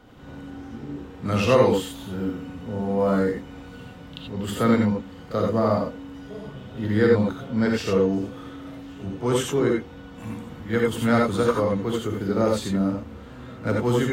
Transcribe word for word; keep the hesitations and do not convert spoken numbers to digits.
nažalost, ovaj, odustanemo od ta dva ili jednog meča u, u Poljskoj, iako smo jako zahvalni Poljskoj federaciji na, na pozivu.